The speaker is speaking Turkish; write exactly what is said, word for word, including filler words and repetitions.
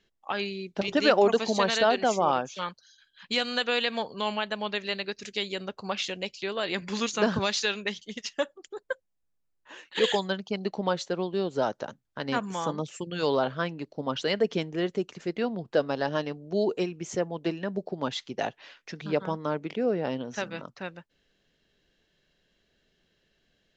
Ay Tabii tabii, bildiğin orada profesyonele kumaşlar da dönüşüyorum şu var. an. Yanına böyle mo- normalde modellerine götürürken yanına kumaşlarını ekliyorlar ya, bulursam kumaşlarını da ekleyeceğim. Yok, onların kendi kumaşları oluyor zaten. Hani Tamam. sana sunuyorlar hangi kumaşla, ya da kendileri teklif ediyor muhtemelen. Hani bu elbise modeline bu kumaş gider. Çünkü Hı hı. yapanlar biliyor ya en Tabii azından. tabii.